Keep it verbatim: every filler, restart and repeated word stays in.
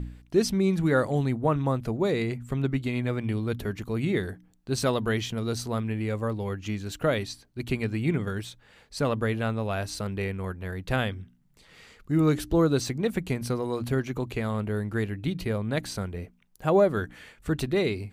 This means we are only one month away from the beginning of a new liturgical year, the celebration of the solemnity of our Lord Jesus Christ, the King of the universe, celebrated on the last Sunday in Ordinary Time. We will explore the significance of the liturgical calendar in greater detail next Sunday. However, for today,